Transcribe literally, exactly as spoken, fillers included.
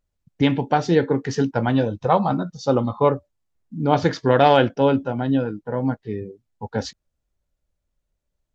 tiempo pase, yo creo que es el tamaño del trauma, ¿no? Entonces a lo mejor no has explorado del todo el tamaño del trauma que ocasiona.